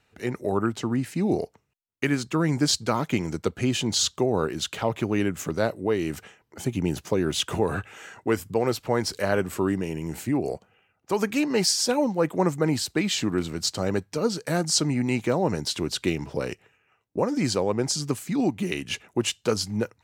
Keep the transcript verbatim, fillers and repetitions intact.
in order to refuel. It is during this docking that the patient's score is calculated for that wave, I think he means player's score, with bonus points added for remaining fuel. Though the game may sound like one of many space shooters of its time, it does add some unique elements to its gameplay. One of these elements is the fuel gauge, which does not,